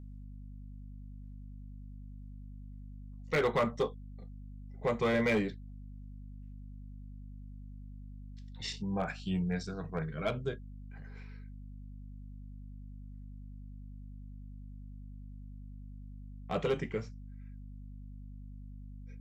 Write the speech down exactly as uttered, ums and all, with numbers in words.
Pero ¿cuánto, cuánto debe medir? Imagínese, es re grande. Atléticas.